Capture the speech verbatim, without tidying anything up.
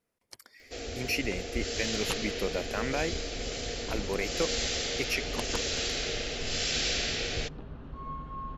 Gli incidenti vennero subito da Tambay, Alboreto e Cecco.